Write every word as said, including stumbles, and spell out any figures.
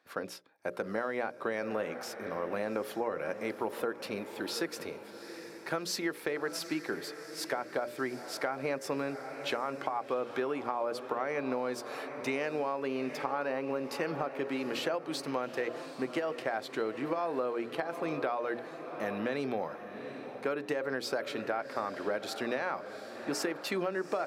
Conference at the Marriott Grand Lakes in Orlando, Florida, April thirteenth through sixteenth. Come see your favorite speakers, Scott Guthrie, Scott Hanselman, John Papa, Billy Hollis, Brian Noyes, Dan Wallin, Todd Anglin, Tim Huckabee, Michelle Bustamante, Miguel Castro, Yuval Lowy, Kathleen Dollard, and many more. Go to dev intersection dot com to register now. You'll save two hundred bucks